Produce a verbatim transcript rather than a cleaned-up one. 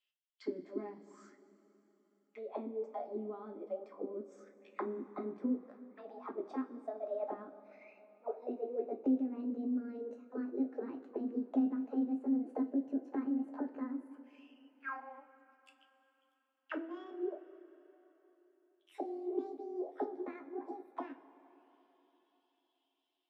to address the end that you are living towards, and, and talk, maybe have a chat with somebody about what living with a bigger end in mind might look like. Maybe go back over some of the stuff we've talked about in this podcast. Um, and then to maybe think about what is that